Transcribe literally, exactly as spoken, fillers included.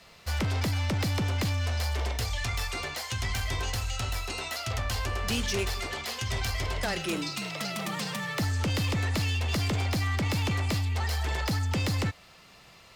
D J Kargil.